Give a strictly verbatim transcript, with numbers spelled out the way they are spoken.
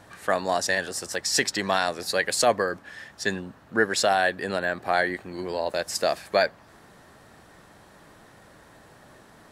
from Los Angeles. It's like sixty miles. It's like a suburb. It's in Riverside, Inland Empire. You can Google all that stuff. But